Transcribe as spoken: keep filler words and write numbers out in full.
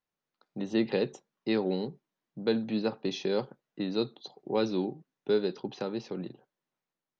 Les aigrettes, hérons, balbuzards-pêcheurs et autres oiseaux peuvent être observés sur l'île.